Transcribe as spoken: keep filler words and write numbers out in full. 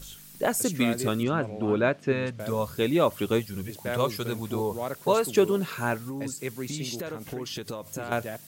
دست بریتانیا از دولت داخلی آفریقای جنوبی کوتاه شده بود و باعث شد اون هر روز بیشتر و پرشتاب‌تر